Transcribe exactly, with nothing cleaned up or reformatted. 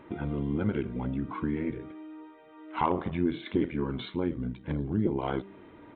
and the limited one you created. How could you escape your enslavement and realize